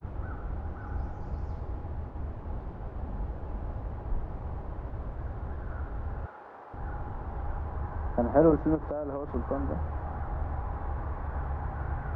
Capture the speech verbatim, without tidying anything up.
كان حلو الفيلم بتاع الهوى سلطان ده.